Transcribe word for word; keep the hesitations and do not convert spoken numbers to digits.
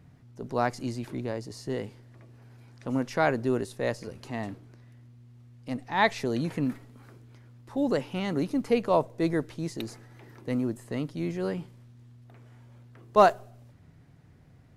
the black's easy for you guys to see. So I'm going to try to do it as fast as I can. And actually, you can pull the handle. You can take off bigger pieces than you would think usually. But